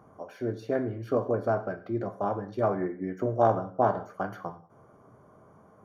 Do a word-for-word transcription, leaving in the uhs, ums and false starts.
是迁民社会在本地的华文教育与中华文化的传承。